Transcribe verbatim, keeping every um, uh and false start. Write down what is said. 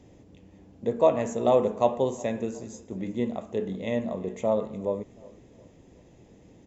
The court has allowed the couple's sentences to begin after the end of the trial involving